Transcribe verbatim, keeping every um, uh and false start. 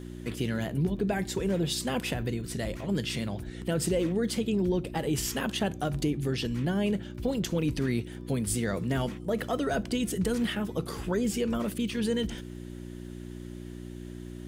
Internet, and welcome back to another Snapchat video today on the channel. Now today we're taking a look at a Snapchat update version nine point twenty-three point zero. Now, like other updates, it doesn't have a crazy amount of features in it,